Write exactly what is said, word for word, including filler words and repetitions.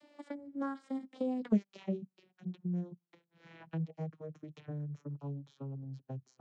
Seven months appeared with cake and milk, and Edward returned from Old Solomon's bedside.